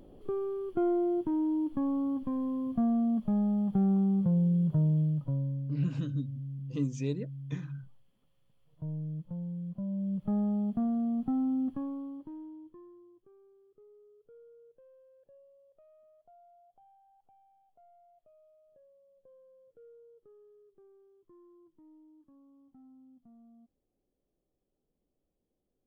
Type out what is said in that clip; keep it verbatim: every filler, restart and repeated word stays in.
¿En serio?